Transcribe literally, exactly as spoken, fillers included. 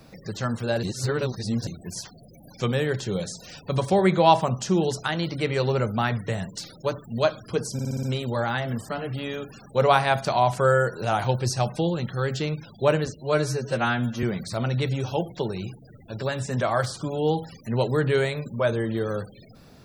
The term for that is surrealism. It's familiar to us. But before we go off on tools, I need to give you a little bit of my bent. What what puts me where I am in front of you? What do I have to offer that I hope is helpful, encouraging? What is, what is it that I'm doing? So I'm going to give you, hopefully, a glimpse into our school and what we're doing, whether you're